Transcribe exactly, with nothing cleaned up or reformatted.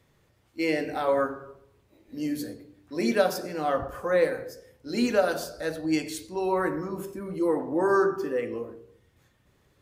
in our music. Lead us in our prayers. Lead us as we explore and move through your word today, Lord.